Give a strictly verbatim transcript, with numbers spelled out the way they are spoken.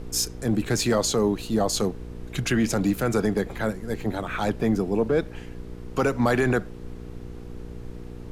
and because he also he also contributes on defense, I think that can kind of that can kind of hide things a little bit. But it might end up